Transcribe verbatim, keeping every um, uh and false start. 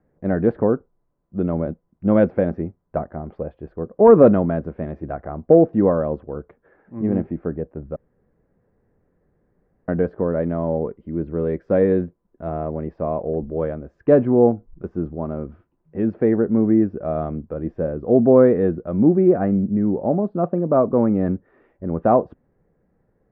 in our Discord, the Nomad, nomads fantasy dot com slash Discord, or the nomads of fantasy dot com. Both U R Ls work, mm-hmm. even if you forget the the. Our Discord, I know he was really excited uh, when he saw Old Boy on the schedule. This is one of his favorite movies, um, but he says, Old Boy is a movie I knew almost nothing about going in, and without